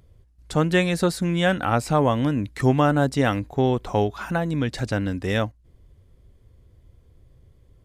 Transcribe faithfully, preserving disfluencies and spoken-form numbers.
전쟁에서 승리한 아사 왕은 교만하지 않고 더욱 하나님을 찾았는데요.